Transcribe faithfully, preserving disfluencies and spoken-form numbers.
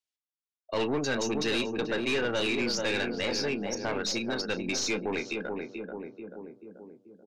Alguns han suggerit que patia de deliris de grandesa i mostrava signes d'ambició política.